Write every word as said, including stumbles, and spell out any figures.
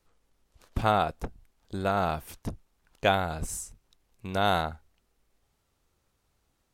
pad, laughed, gas, nah.